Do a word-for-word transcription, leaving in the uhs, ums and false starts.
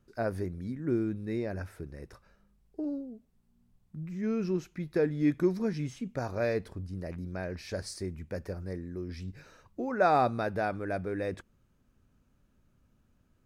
avait mis le nez à la fenêtre. « Oh, dieux hospitaliers, que vois-je ici paraître ?» dit l'animal chassé du paternel logis. « Oh là, madame la belette !